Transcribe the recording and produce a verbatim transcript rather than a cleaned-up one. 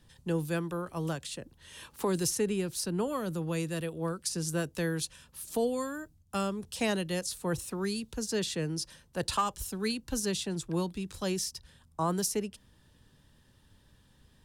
November election. For the city of Sonora, the way that it works is that there's four um, candidates for three positions. The top three positions will be placed on the city